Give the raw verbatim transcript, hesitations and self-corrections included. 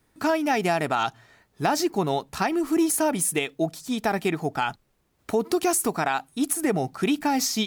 日以内であればラジコのタイムフリーサービスでお聞きいただけるほか、ポッドキャストからいつでも繰り返し